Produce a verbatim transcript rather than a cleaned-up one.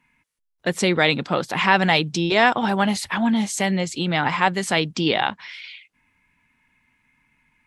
let's say writing a post, I have an idea. Oh, I want to, I want to send this email. I have this idea.